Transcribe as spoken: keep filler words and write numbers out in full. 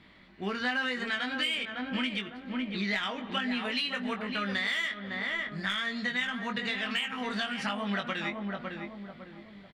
ஒரு தடவை இது நடந்து முடிஞ்சு இது அவுட் பண்ணி வெளியில போட்டுட்டோன்னு நான் இந்த நேரம் போட்டு கேட்கிற நேரம் ஒரு தடவை சவம் விடப்படுது